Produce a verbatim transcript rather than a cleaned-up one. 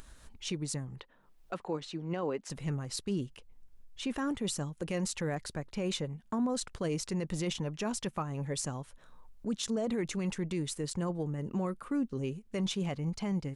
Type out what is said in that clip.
she resumed. "Of course you know it's of him I speak." She found herself, against her expectation, almost placed in the position of justifying herself, which led her to introduce this nobleman more crudely than she had intended.